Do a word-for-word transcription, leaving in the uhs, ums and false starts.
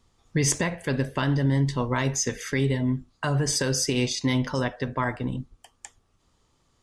Respect for the fundamental rights of freedom of association and collective bargaining.